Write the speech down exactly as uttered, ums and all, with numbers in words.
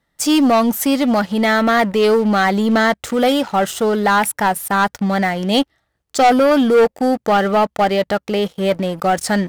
ची मङ्सिर महिनामा देवमालीमा ठुलै हर्षोल्लासका साथ मनाइने चलो लोकु पर्व पर्यटकले हेर्ने गर्छन्।